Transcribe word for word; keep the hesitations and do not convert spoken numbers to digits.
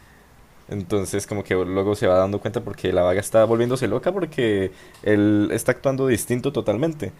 Entonces como que luego se va dando cuenta porque la vaga está volviéndose loca porque él está actuando distinto totalmente.